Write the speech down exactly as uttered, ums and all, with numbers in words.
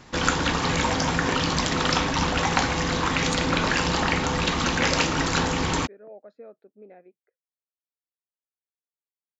bürooga seotud minevik.